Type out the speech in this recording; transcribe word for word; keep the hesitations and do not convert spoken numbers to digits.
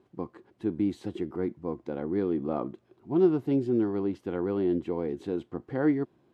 book to be such a great book that I really loved. One of the things in the release that I really enjoy, it says, prepare your